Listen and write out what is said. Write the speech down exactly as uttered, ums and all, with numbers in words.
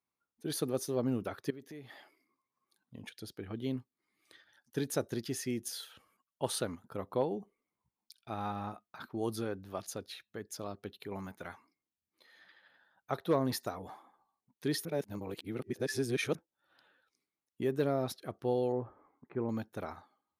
tristodvadsaťdva minút aktivity, niečo cez päť hodín, tridsaťtri tisíc osem krokov a, a chôdze dvadsaťpäť celá päť kilometra. Aktuálny stav. jedenásť a pol kilometra